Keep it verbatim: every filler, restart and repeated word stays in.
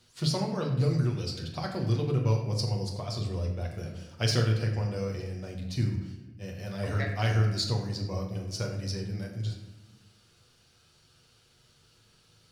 For some of our younger listeners, talk a little bit about what some of those classes were like back then. I started Taekwondo in ninety-two, and I heard okay. I heard the stories about, you know, the seventies, eighties, and just